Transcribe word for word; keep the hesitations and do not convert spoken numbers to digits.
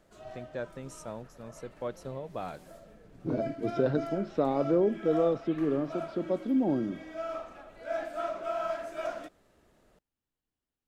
Tem que ter atenção, senão você pode ser roubado. É, você é responsável pela segurança do seu patrimônio.